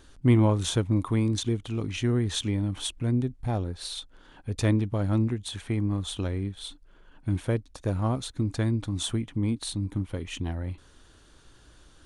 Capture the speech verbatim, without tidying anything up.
Meanwhile the seven queens lived luxuriously in a splendid palace, attended by hundreds of female slaves, and fed to their heart's content on sweetmeats and confectionery.